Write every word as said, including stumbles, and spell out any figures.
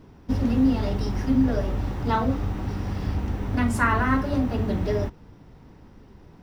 คือไม่มีอะไรดีขึ้นเลยแล้วนางซาร่าก็ยังเป็นเหมือนเดิม